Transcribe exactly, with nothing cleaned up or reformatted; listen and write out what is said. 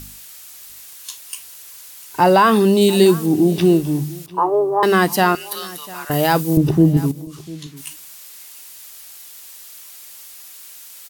Ala ahụ niile bụ ugwu ugwu, ahịhịa na-acha ndụ ndụ gbara ya bụ ugwu gburugburu.